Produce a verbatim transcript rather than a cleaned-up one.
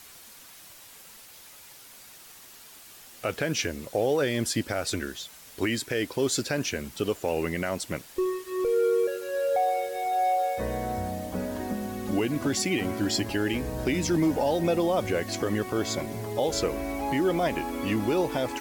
Attention all A M C passengers. Please pay close attention to the following announcement. When proceeding through security, please remove all metal objects from your person. Also, be reminded you will have to